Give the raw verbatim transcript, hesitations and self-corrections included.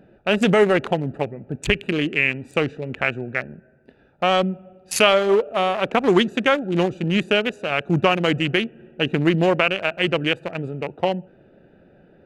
And it's a very, very common problem, particularly in social and casual gaming. Um, so uh, a couple of weeks ago, we launched a new service uh, called DynamoDB. You can read more about it at A W S dot amazon dot com.